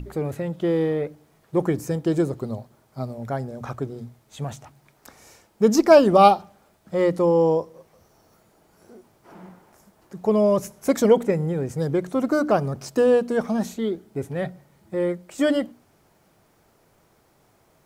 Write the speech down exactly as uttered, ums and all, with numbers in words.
その線形独立線形従属のあの概念を確認しました。で次回は、えー、とこのセクション ろくてんに のですねベクトル空間の規定という話ですね。えー、非常に